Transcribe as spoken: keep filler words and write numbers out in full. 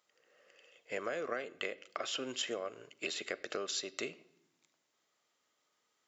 Am I right that Asuncion is a capital city?